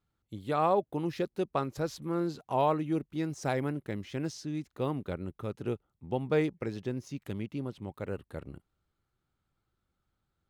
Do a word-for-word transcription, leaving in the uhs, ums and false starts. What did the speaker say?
یہِ آو کنۄہ شیتھ تہٕ پنژہَ ہَس منٛز آل یورپین سائمن کمیشنس سۭتۍ کٲم کرنہٕ خٲطرٕ بمبئی پریذیڈنسی کمیٹی منٛز مقرر کرنہٕ۔